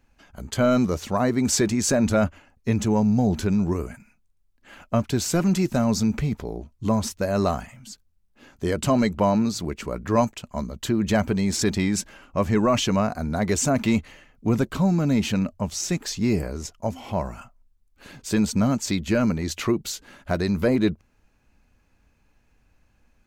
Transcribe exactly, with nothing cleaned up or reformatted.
and turned the thriving city centre into a molten ruin. Up to seventy thousand people lost their lives. The atomic bombs, which were dropped on the two Japanese cities of Hiroshima and Nagasaki, were the culmination of six years of horror. Since Nazi Germany's troops had invaded